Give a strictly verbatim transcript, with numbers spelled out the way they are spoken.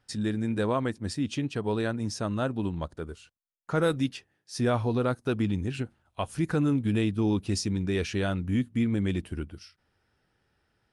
Nesillerinin devam etmesi için çabalayan insanlar bulunmaktadır. Kara dik, siyah olarak da bilinir, Afrika'nın güneydoğu kesiminde yaşayan büyük bir memeli türüdür.